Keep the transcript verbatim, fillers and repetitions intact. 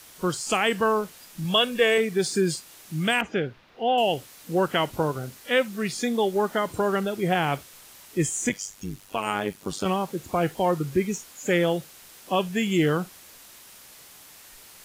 for Cyber Monday. This is massive. All workout programs, every single workout program that we have is sixty-five percent off. It's by far the biggest sale of the year.